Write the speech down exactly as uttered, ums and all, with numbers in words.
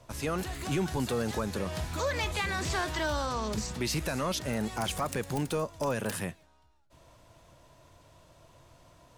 y un punto de encuentro. ¡Únete a nosotros! Visítanos en asfape punto org.